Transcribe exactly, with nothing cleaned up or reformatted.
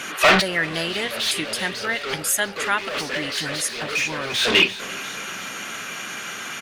and they are native to temperate and subtropical regions of the world.